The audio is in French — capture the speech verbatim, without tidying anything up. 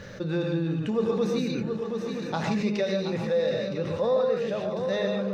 de, de, de tout votre possible. Achim Yekarim, mes frères,